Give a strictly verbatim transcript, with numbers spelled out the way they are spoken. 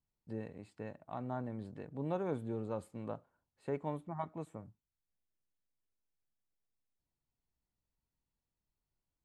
de, işte anneannemizdi. Bunları özlüyoruz aslında. Şey konusunda haklısın.